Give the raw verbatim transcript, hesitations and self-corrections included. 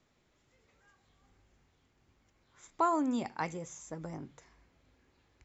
вполне одесса бэнд